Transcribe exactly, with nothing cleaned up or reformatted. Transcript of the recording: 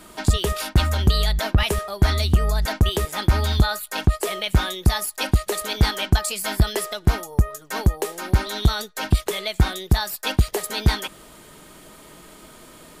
cheese. If for me are the rice, oh well you are the peas. I'm bombastic, send me fantastic. Touch me now me back, she says I'm Mister Roll, romantic, really fantastic. Touch me now me